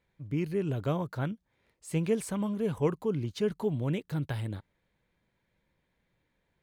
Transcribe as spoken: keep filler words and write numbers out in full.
ᱵᱤᱨ ᱨᱮ ᱞᱟᱜᱟᱣ ᱟᱠᱟᱱ ᱥᱮᱸᱜᱮᱞ ᱥᱟᱢᱟᱝ ᱨᱮ ᱦᱚᱲ ᱠᱚ ᱞᱤᱪᱟᱹᱲ ᱠᱚ ᱢᱚᱱᱮᱜ ᱠᱟᱱ ᱛᱟᱦᱮᱱᱟ ᱾